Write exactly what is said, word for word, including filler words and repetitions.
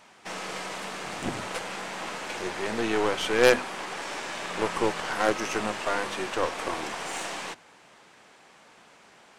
If you're in the U S A, look up hydrogen appliances dot com.